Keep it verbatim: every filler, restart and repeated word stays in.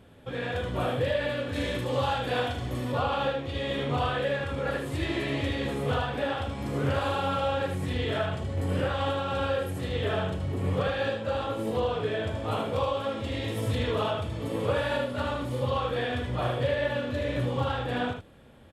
Победы пламя, поднимаем России знамя. Россия, Россия, в этом слове огонь и сила, в этом слове победа.